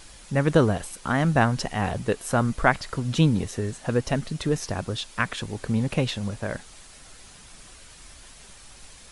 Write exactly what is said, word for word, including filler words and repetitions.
Nevertheless, I am bound to add that some practical geniuses have attempted to establish actual communication with her.